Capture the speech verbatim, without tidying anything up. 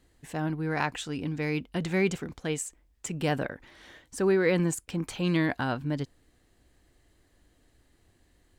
We found we were actually in very a very different place together. So we were in this container of meditation.